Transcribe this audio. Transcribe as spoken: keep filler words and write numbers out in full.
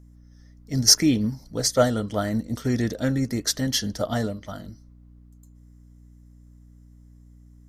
In the scheme, West Island Line included only the extension to Island Line.